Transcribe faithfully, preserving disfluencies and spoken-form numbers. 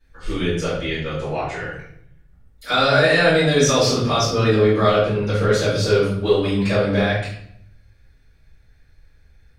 who ends up being the, the Watcher? Uh, and I mean, there's also the possibility that we brought up in the first episode of Will Wheaton coming back.